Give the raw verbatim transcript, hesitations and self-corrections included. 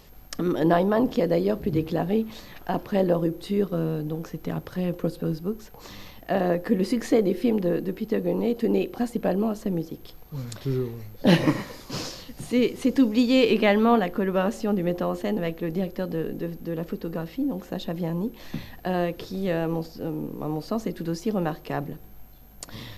Nyman, qui a d'ailleurs pu déclarer, après leur rupture, euh, donc c'était après Prosperous Books, euh, que le succès des films de, de Peter Gurney tenait principalement à sa musique. Ouais, toujours. Ouais. c'est, c'est oublier également la collaboration du metteur en scène avec le directeur de, de, de la photographie, donc Sacha Vierny, euh, qui, à mon, à mon sens, est tout aussi remarquable.